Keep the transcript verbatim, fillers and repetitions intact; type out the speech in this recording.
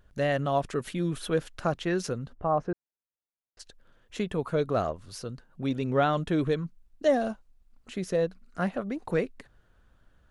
Then, after a few swift touches and passes, she took her gloves, and, wheeling round to him, "There," she said, "I have been quick."